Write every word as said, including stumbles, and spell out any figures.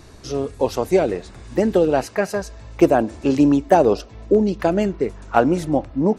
o sociales dentro de las casas quedan limitados únicamente al mismo núcleo